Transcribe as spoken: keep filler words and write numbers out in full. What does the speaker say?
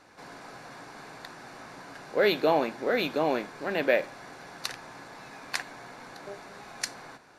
Where are you going? Where are you going? Run it back.